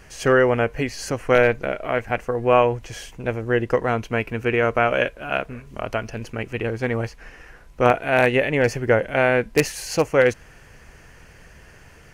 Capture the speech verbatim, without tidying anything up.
tutorial on a piece of software that I've had for a while, just never really got around to making a video about it. Um, I don't tend to make videos anyways. But uh, yeah, anyways, here we go. Uh, this software is